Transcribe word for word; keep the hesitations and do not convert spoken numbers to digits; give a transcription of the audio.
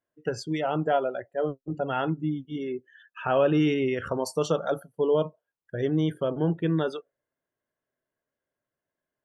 تسويق عندي على الأكونت، أنا عندي حوالي خمستاشر ألف فولور فاهمني، فممكن أزق.